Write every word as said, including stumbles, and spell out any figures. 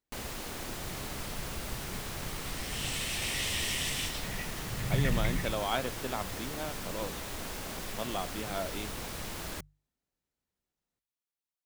ايوه، ما انت لو عارف تلعب بيها خلاص هتطلع بيها ايه.